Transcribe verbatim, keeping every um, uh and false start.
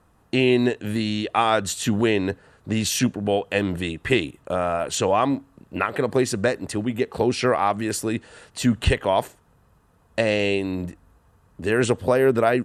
in the odds to win the Super Bowl M V P. Uh, so I'm not going to place a bet until we get closer, obviously, to kickoff. And there's a player that I